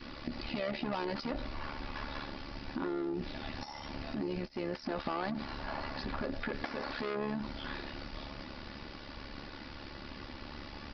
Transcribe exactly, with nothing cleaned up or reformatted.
here if you wanted to. Um, and you can see the snow falling. Just a quick, quick, quick preview.